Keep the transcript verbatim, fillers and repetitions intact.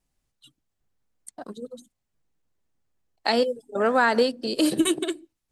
ايوه، برافو عليكي.